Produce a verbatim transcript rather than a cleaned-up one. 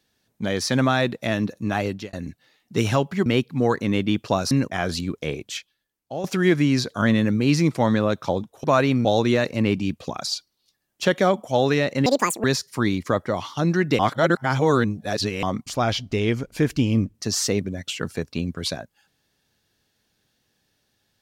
niacinamide and Niagen. They help you make more N A D plus as you age. All three of these are in an amazing formula called Body Qualia N A D plus. Check out Qualia N A D plus risk-free for up to one hundred days as a um, slash Dave fifteen to save an extra fifteen percent.